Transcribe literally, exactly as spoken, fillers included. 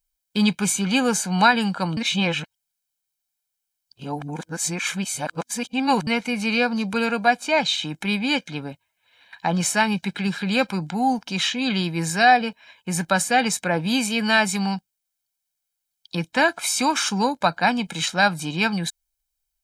и не поселилась в маленьком ночлеже. И у на этой деревне были работящие, приветливые. Они сами пекли хлеб и булки, шили и вязали, и запасались провизией на зиму. И так все шло, пока не пришла в деревню